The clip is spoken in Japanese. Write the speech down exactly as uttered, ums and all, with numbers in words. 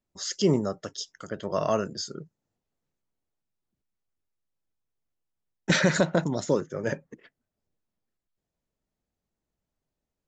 好きになったきっかけとかあるんです？まあそうですよね。